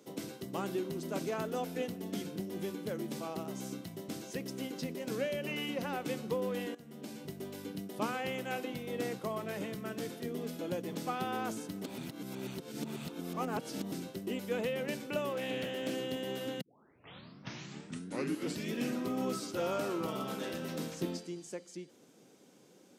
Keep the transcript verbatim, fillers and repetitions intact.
Man, the rooster galloping, he moving very fast. Sixteen chicken really have him going. Finally they corner him and refuse to let him pass. Or not, if you hear him blowing. Or you can see the rooster running. Sixteen sexy